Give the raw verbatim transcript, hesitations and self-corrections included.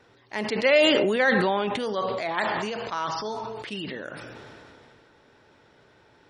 And today we are going to look at the Apostle Peter.